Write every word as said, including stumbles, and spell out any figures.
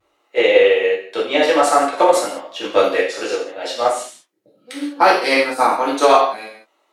えー、っと、宮島さん、高松さんの順番でそれぞれお願いします。はい、えー、皆さん、こんにちは。